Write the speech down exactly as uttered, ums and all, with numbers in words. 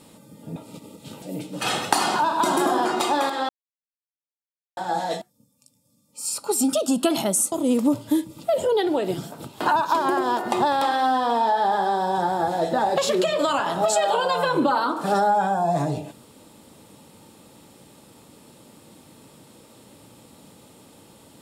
سكوزي انتي ديك الحس قريبو الحونا نوالي اش كيضران واش يضرنا فين با